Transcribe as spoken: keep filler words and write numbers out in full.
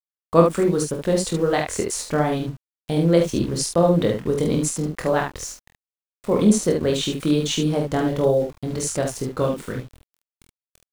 Godfrey was the first to relax its strain, and Letty responded with an instant collapse. For instantly she feared she had done it all and disgusted Godfrey.